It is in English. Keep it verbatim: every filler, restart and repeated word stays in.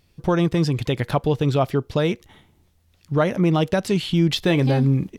reporting things and can take a couple of things off your plate. Right? I mean, like, that's a huge thing. And yeah. then